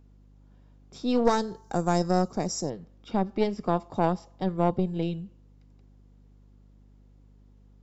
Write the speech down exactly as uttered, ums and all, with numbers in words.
T one Arrival Crescent Champions Golf Course and Robin Lane